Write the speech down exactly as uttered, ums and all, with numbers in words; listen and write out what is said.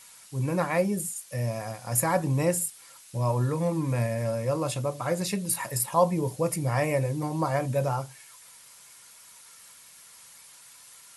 وإن أنا عايز آآ أساعد الناس وأقول لهم آه، يالّا يا شباب، عايز أشد صح أصحابي وأخواتي معايا لإن هم عيال جدعة